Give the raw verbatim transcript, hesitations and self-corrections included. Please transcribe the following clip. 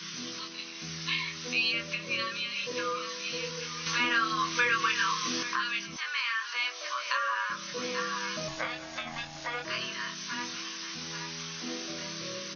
Sí, es que sí da miedito. Pero, pero bueno, a ver si se me hace puta, puta.